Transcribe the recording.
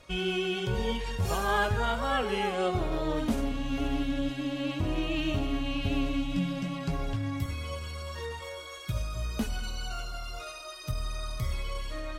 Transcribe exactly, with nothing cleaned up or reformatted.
花它留意。